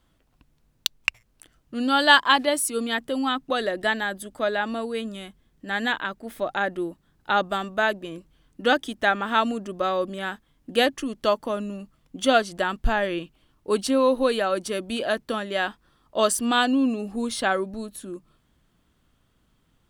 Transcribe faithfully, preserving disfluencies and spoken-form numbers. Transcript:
Nunɔla aɖe siwo míate ŋu akpɔ le Ghana dukɔ la mewoe nye Nana Akufo Addo, Alban Bagbin, Dɔkita Mahamudu Bawumia, Gertrude Tɔkɔnu, George Dampare, Ojewoholo Ojebi etɔ̃lia, Osmanu Nuhu Shaributu,